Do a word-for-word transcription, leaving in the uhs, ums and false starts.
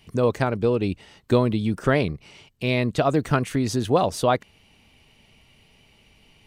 no accountability going to Ukraine and to other countries as well. So I